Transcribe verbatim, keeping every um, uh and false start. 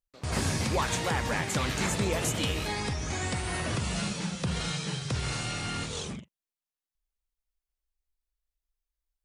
Watch Lab Rats on Disney X D.